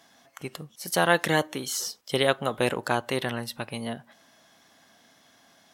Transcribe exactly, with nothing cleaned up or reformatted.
gitu, secara gratis. Jadi aku nggak bayar U K T dan lain sebagainya.